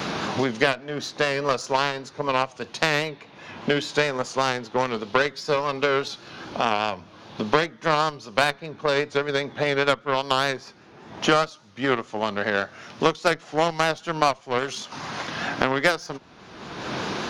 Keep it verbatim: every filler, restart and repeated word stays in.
We've got new stainless lines coming off the tank, new stainless lines going to the brake cylinders, um, the brake drums, the backing plates, everything painted up real nice. Just beautiful under here. Looks like Flowmaster mufflers. And we got some